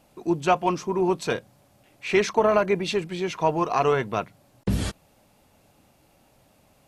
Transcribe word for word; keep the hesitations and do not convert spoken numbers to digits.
উদযাপন শুরু হচ্ছে। শেষ করার আগে বিশেষ বিশেষ খবর আরো একবার।